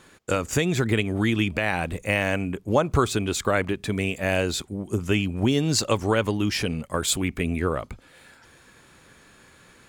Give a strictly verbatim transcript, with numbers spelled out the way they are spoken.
uh, things are getting really bad. And one person described it to me as the winds of revolution are sweeping Europe.